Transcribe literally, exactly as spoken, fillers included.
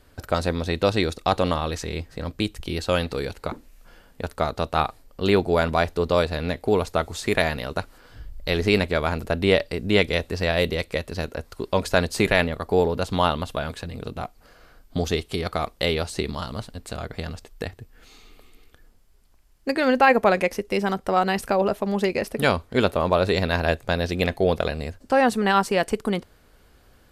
jotka on semmoisia tosi just atonaalisia. Siinä on pitkiä sointuja, jotka, jotka tota, liukuen vaihtuu toiseen. Ne kuulostaa kuin sireeniltä. Eli siinäkin on vähän tätä die, diegeettisiä ja ei-diegeettisiä, että onko tämä nyt sireeni, joka kuuluu tässä maailmassa, vai onko se niinku tota musiikki, joka ei ole siinä maailmassa. Että se on aika hienosti tehty. No kyllä me nyt aika paljon keksittiin sanottavaa näistä kauhuleffa musiikeista. Joo, yllättävän paljon siihen nähdään, että mä en edes ikinä kuuntele niitä. Toi on semmoinen asia, että sit kun niitä